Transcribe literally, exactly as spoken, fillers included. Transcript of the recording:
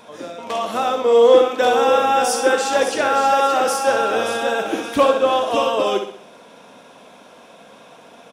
با همون دست شکسته تو دعا